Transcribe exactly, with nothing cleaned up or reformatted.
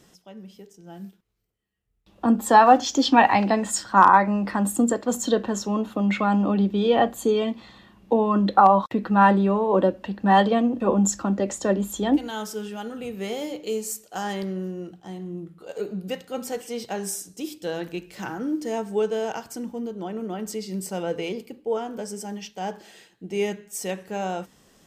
Es freut mich, hier zu sein. Und zwar wollte ich dich mal eingangs fragen, kannst du uns etwas zu der Person von Joan Olivier erzählen und auch Pygmalion oder Pygmalion für uns kontextualisieren? Genau, so Joan Olivier ist ein, ein, wird grundsätzlich als Dichter gekannt. Er wurde achtzehnhundertneunundneunzig in Sabadell geboren. Das ist eine Stadt, die circa